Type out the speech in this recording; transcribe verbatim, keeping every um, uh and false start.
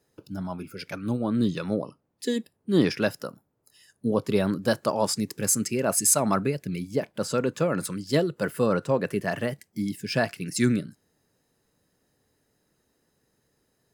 när man vill försöka nå nya mål, typ nyårslöften. Återigen, detta avsnitt presenteras i samarbete med Hjärta Södertörn som hjälper företag att hitta rätt i försäkringsdjungeln.